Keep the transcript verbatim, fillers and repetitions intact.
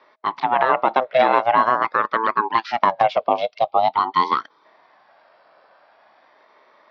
El tribunal pot ampliar la durada d'acord amb la complexitat del supòsit que pugui plantejar.